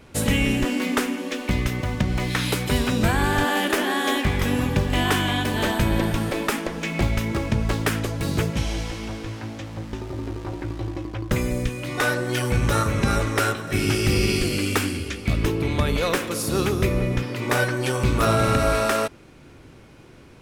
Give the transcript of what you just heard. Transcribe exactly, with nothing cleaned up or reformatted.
Manyuma